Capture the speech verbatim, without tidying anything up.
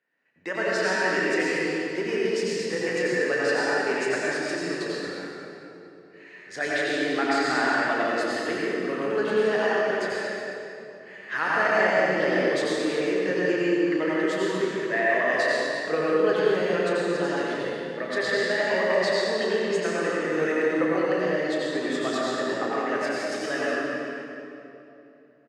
Devadesát devět tisíc devět set devadesát devět s akvizicí procesora. Zajištění maximální validnosti pro důležité aplikace. H P E poskytuje inteligentní kvalitu služby P O S pro důležité pracovní zátěže. Procesory P O S umožňují stanovit priority pro konkrétní skupinu svazků nebo aplikací s cílem